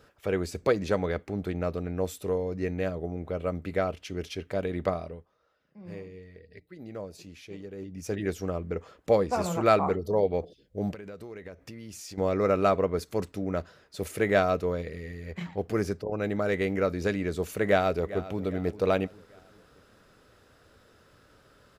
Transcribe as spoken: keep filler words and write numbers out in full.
fare questo. E poi diciamo che appunto è nato nel nostro D N A comunque arrampicarci per cercare riparo. Mm. E, e quindi no, sì, sceglierei di salire su un albero. Poi se Sono sull'albero d'accordo. trovo un predatore cattivissimo, allora là proprio è sfortuna, so fregato. E... oppure se trovo un animale che è in grado di salire, so fregato, e a quel punto mi metto l'anima